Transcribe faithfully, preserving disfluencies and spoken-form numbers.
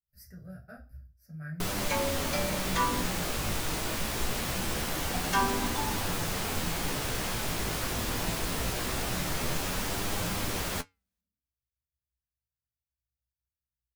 Skrider op, så mange.